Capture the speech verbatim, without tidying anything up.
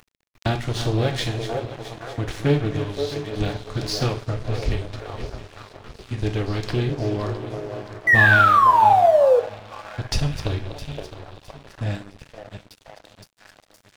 Natural selection would favor those that could self-replicate, either directly or by a template. And